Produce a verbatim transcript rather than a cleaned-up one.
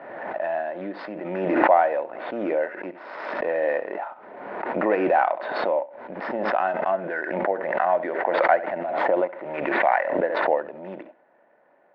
Uh, you see the MIDI file here, it's uh, grayed out. So since I'm under importing audio, of course I cannot select the MIDI file. That's for the MIDI.